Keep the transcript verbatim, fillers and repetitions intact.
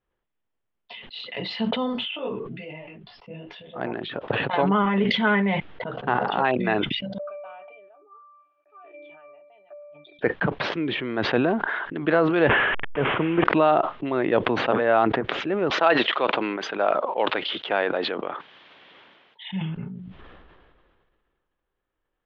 Ş- Şatomsu bir ev diye hatırlıyorum. Aynen şato. Yani şatom. malikane tadında. Ha, Çok aynen. büyük bir şato kadar değil ama malikane denebilir. İşte kapısını düşün mesela. Hani biraz böyle fındıkla mı yapılsa veya Antep fıstığı mı, yoksa sadece çikolata mı mesela oradaki hikayede acaba? Hmm.